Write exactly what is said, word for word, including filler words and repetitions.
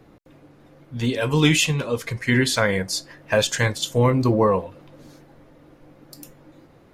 The evolution of computer science has transformed the world.